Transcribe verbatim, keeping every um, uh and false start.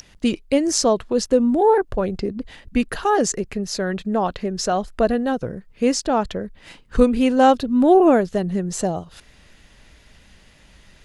The insult was the more pointed because it concerned not himself but another, his daughter, whom he loved more than himself.